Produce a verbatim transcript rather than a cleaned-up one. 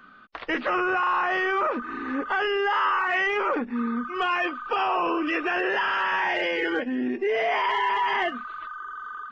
It's alive! Alive! My phone is alive! Yes!